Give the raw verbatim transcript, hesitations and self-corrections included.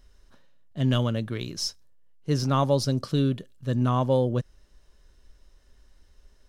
And no one agrees. His novels include the novel with